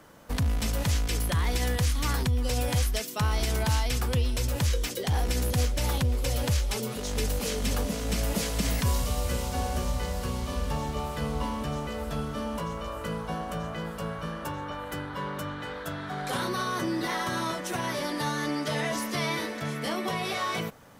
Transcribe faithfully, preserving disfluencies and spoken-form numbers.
Desire is hunger, is the fire I breathe. Love is a banquet on which we